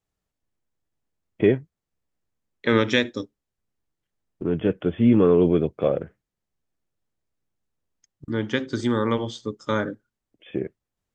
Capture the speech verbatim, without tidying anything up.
Che? È un oggetto? Un oggetto sì, ma non lo puoi toccare. Un oggetto sì, ma non lo posso toccare. Sì.